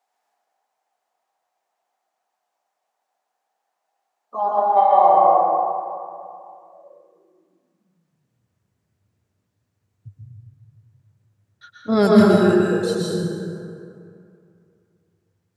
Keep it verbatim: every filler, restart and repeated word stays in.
嗯，对对对，是是。